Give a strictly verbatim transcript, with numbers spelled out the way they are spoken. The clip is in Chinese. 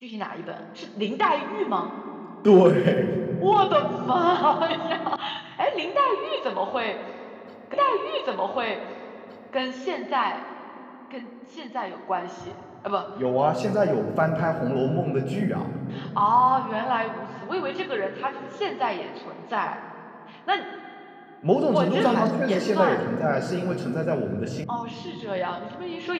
具体哪一本？是林黛玉吗？对。我的妈呀！哎，林黛玉怎么会？林黛玉怎么会跟现在跟现在有关系？啊不。有啊，现在有翻拍《红楼梦》的剧啊。哦，原来如此，我以为这个人他现在也存在。那某种程度上，他确实现在也存在，是因为存在在我们的心。哦，是这样。你这么一说